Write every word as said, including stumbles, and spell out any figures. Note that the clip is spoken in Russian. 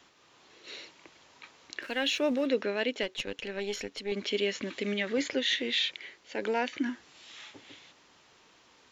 Хорошо, буду говорить отчетливо. Если тебе интересно, ты меня выслушаешь. Согласна?